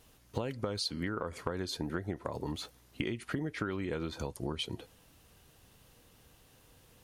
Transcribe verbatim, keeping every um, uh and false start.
Plagued by severe arthritis and drinking problems, he aged prematurely as his health worsened.